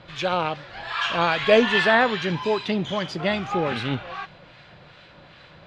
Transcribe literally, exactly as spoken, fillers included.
job. Uh, Gage is averaging fourteen points a game for us. Mm-hmm.